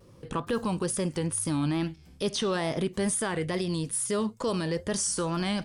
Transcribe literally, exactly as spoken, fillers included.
proprio con questa intenzione, e cioè ripensare dall'inizio come le persone